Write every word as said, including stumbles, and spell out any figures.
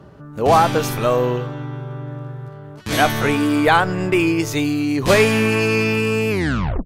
The waters flow in a free and easy way.